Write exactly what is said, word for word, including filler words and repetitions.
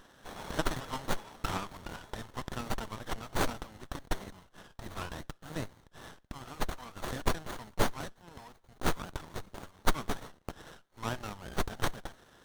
Mein Name ist